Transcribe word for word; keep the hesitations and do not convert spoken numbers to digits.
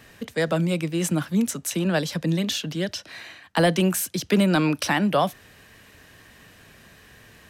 Wäre bei mir gewesen, nach Wien zu ziehen, weil ich habe in Linz studiert. Allerdings, ich bin in einem kleinen Dorf.